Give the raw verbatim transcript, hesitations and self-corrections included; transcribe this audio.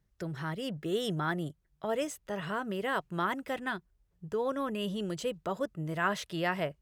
तुम्हारी बेईमानी और इस तरह मेरा अपमान करना, दोनों ने ही मुझे बहुत निराश किया है।